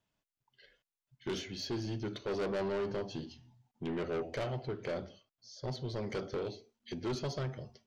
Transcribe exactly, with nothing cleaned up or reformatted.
Je suis saisi de trois amendements identiques, numéros quarante-quatre, cent soixante-quatorze et deux cent cinquante.